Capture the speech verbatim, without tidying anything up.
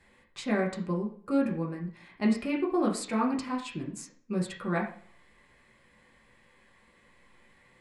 charitable, good woman, and capable of strong attachments, most correct.